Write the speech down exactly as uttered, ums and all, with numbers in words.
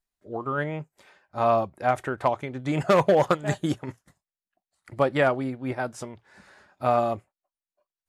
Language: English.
ordering uh, after talking to Dino on the. Um, but yeah, we we had some uh,